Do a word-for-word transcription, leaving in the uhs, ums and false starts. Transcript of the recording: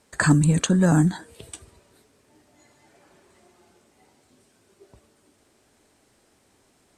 Come here to learn.